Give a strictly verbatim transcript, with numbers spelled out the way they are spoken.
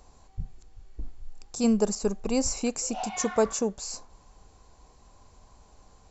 киндер сюрприз фиксики чупа чупс